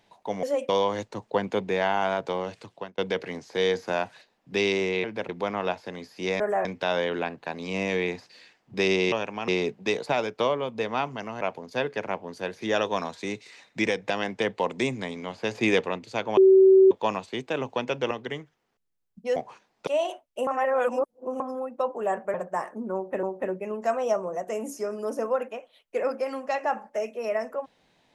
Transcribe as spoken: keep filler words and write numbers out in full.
como Entonces, todos estos cuentos de hadas, todos estos cuentos de princesa, de, de bueno, la pero la Cenicienta, de Blancanieves, de los hermanos, de, de- o sea, de todos los demás, menos Rapunzel, que Rapunzel sí ya lo conocí directamente por Disney. No sé si de pronto, o sea, como conociste los cuentos de los Grimm. yo que es muy, muy popular, ¿verdad? No, creo, creo que nunca me llamó la atención, no sé por qué. Creo que nunca capté que eran como